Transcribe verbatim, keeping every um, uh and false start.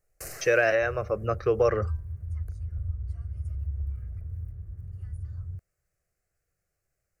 شارع ياما فبناكله بره.